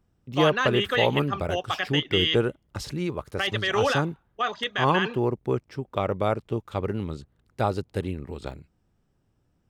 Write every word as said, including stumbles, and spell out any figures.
میڈیا پلیٹ فارمن برعکس چھُ ٹوئٹر اصلی وقتس منٛز آسان، عام طور پٲٹھۍ چھُ کارٕبار تہٕ خبرن منٛز تازٕ تریٖن روزان۔